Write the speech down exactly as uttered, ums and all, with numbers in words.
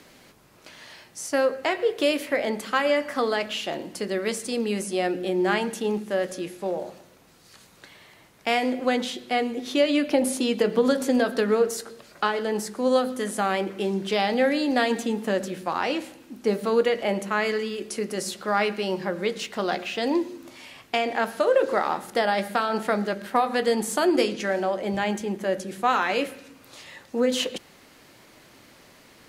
So Abby gave her entire collection to the Riste Museum in nineteen thirty-four. And, when she, and here you can see the bulletin of the Rhode Island School of Design in January nineteen thirty-five, devoted entirely to describing her rich collection, and a photograph that I found from the Providence Sunday Journal in nineteen thirty-five, which